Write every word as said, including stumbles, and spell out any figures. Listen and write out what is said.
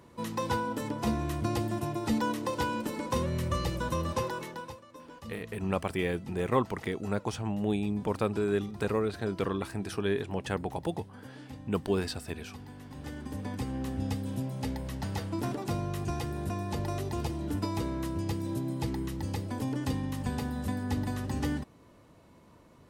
En una partida de, de rol, porque una cosa muy importante del terror es que en el terror la gente suele esmochar poco a poco. No puedes hacer eso.